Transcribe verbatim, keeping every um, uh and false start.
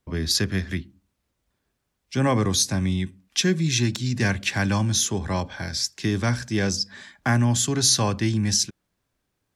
سپهری. جناب رستمی، چه ویژگی در کلام سهراب هست که وقتی از عناصر ساده‌ای مثل